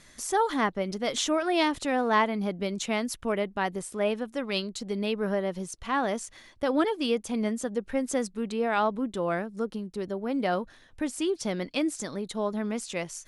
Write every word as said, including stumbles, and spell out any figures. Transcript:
So happened that shortly after Aladdin had been transported by the slave of the ring to the neighborhood of his palace, that one of the attendants of the Princess Buddir al-Buddoor, looking through the window, perceived him and instantly told her mistress.